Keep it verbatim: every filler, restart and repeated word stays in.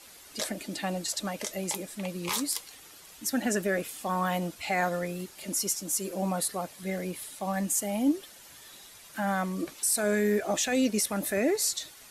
different container just to make it easier for me to use. This one has a very fine, powdery consistency, almost like very fine sand. Um, so I'll show you this one first.